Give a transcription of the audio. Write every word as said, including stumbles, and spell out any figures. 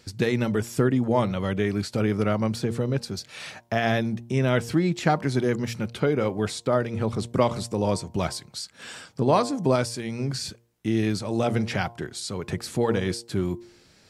It's day number thirty-one of our daily study of the Rambam Sefer HaMitzvos. And in our three chapters a day of Mishnah Torah, we're starting Hilchos Brachos, the laws of blessings. The laws of blessings is eleven chapters, so it takes four days to